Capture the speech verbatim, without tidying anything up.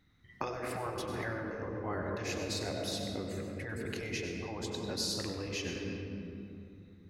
Other forms of heroin require additional steps of purification post-acetylation.